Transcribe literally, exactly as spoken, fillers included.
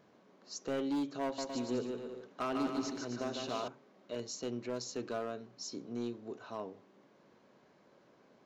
Stanley Toft Stewart, Ali Iskandar Shah and Sandrasegaran Sidney Woodhull.